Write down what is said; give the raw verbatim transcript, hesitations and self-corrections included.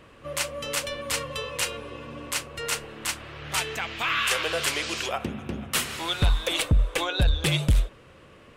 Jamena de me butua. Ulali, ulali.